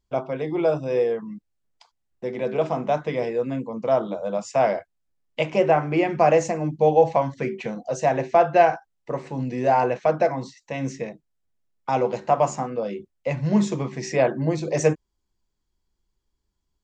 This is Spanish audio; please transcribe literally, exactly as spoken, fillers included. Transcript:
las películas de, de criaturas fantásticas y dónde encontrarlas, de la saga, es que también parecen un poco fanfiction. O sea, le falta profundidad, le falta consistencia a lo que está pasando ahí. Es muy superficial, muy, su- ese